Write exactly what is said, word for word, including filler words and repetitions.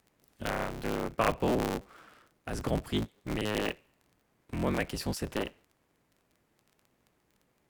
euh, de, par rapport au, à ce Grand Prix. Mais moi, ma question, c'était